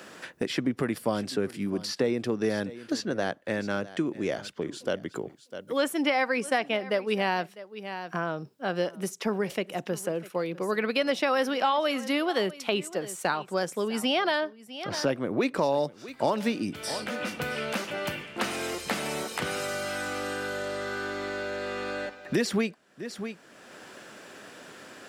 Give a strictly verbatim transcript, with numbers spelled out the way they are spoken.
It should be pretty fun. So if you would stay until the end, listen to that and uh, do what we ask, please. That'd be cool. Listen to every second that we have um, of the, this terrific episode for you. But we're going to begin the show as we always do with a taste of Southwest Louisiana, a segment we call On V Eats. This week, this week.